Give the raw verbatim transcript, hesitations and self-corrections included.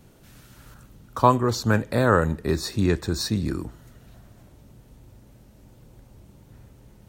Congressman Aaron is here to see you.